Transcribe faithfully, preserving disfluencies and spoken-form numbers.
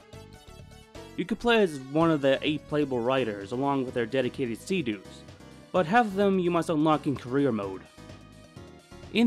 You could play as one of the eight playable riders along with their dedicated Sea-Doos, but half of them you must unlock in career mode. In